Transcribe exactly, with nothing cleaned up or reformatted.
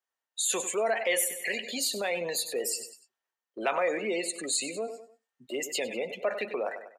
Su flora es riquísima en especies, la mayoría exclusiva de este ambiente particular.